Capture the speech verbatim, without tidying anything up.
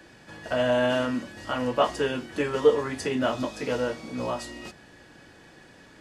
um, and I'm about to do a little routine that I've knocked together in the last